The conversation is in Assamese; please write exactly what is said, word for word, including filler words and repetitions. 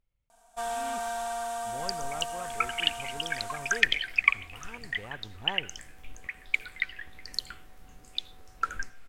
মই নলাৰ পৰা বলটো উঠাবলৈ নাযাওঁ দেই, ইমান বেয়া গোন্ধাই।